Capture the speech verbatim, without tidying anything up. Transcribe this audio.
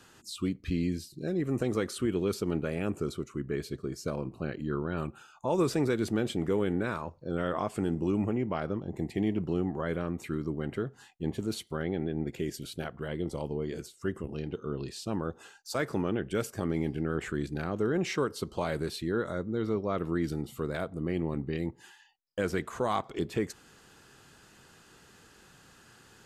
sweet peas, and even things like sweet alyssum and dianthus, which we basically sell and plant year round. All those things I just mentioned go in now and are often in bloom when you buy them and continue to bloom right on through the winter into the spring. And in the case of snapdragons, all the way as frequently into early summer. Cyclamen are just coming into nurseries now. They're in short supply this year. Uh, there's a lot of reasons for that. The main one being, as a crop, it takes